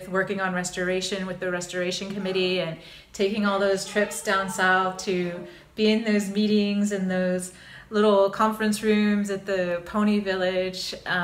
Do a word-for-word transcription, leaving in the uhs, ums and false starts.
working on restoration with the Restoration Committee and taking all those trips down south to be in those meetings and those little conference rooms at the Pony Village. Um,